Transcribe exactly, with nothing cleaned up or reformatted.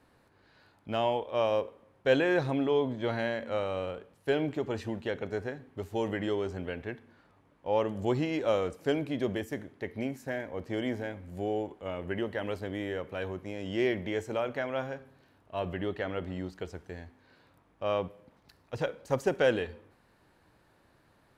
Now uh, पहले हम लोग जो हैं uh, फिल्म के ऊपर शूट किया करते थे बिफोर वीडियो वाज इन्वेंटेड, और वही uh, फिल्म की जो बेसिक टेक्निक्स हैं और थ्योरीज़ हैं वो uh, वीडियो कैमरास में भी अप्लाई होती हैं। ये एक D S L R camera है, आप वीडियो कैमरा भी यूज़ कर सकते हैं। uh, अच्छा, सबसे पहले